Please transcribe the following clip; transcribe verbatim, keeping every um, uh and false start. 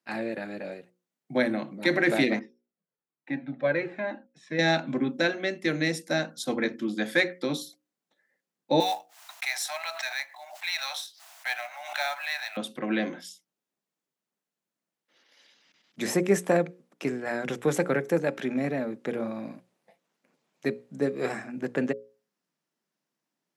A ver, a ver, a ver. Bueno, ¿qué Va, va, va. prefieres? ¿Que tu pareja sea brutalmente honesta sobre tus defectos o que solo te dé cumplidos, pero nunca hable de los problemas? Yo sé que está, que la respuesta correcta es la primera, güey, pero de- de- ah, depende